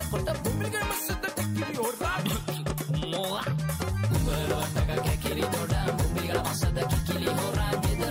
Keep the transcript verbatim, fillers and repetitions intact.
Bota bumble game se te kiri ora. Moa. Bumble wata ka kiri toda bumble game se te kiri ora.